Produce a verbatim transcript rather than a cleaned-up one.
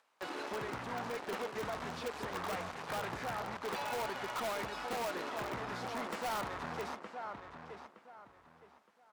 When they do make the whip, you like the chips ain't right. By the time you can afford it, the car ain't afforded. In the street timing, it's timing, it's timing.